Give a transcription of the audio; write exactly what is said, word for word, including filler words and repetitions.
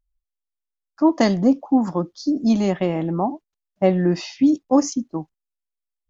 Quand elle découvre qui il est réellement, elle le fuit aussitôt.